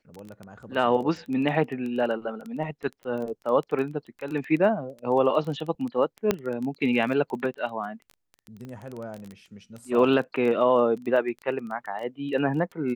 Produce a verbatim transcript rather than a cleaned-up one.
انا بقول لك انا معايا خبره لا هو سنتين. بص من ناحيه ال- لا لا لا لا، من ناحيه الت- التوتر اللي انت بتتكلم فيه ده، هو لو اصلا شافك متوتر ممكن يجي يعمل لك كوبايه قهوه عادي. الدنيا حلوه يعني، مش مش ناس صعبه. يقول لك اه لا بيتكلم معاك عادي. انا هناك